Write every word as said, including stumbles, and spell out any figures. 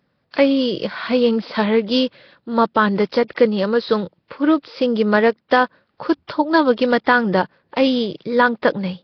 ꯑꯩ ꯍꯌꯦꯡ ꯁꯍꯔꯒꯤ ꯃꯄꯥꯟꯗ ꯆꯠꯀꯅꯤ ꯑꯃꯁꯨꯡ ꯐꯨꯔꯨꯞꯁꯤꯡꯒꯤ ꯃꯔꯛꯇ ꯈꯨꯠ ꯊꯣꯛꯅꯕꯒꯤ ꯃꯇꯥꯡꯗ ꯑꯩ ꯂꯥꯡꯇꯛꯅꯩ꯫